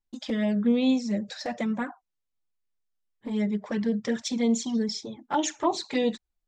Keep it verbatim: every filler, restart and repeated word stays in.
euh, Grease, tout ça, t'aimes pas? Il y avait quoi d'autre? Dirty Dancing aussi. Ah, je pense que